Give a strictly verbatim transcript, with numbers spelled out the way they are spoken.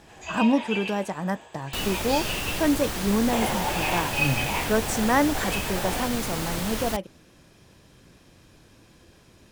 아무 교류도 하지 않았다. 그리고 현재 이혼한 상태다. 음. 그렇지만 가족들과 상의해서 원만히 해결하겠다.